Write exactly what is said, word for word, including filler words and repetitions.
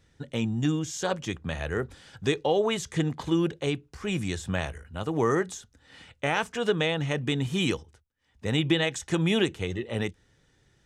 a new subject matter, they always conclude a previous matter. In other words, after the man had been healed, then he'd been excommunicated, and it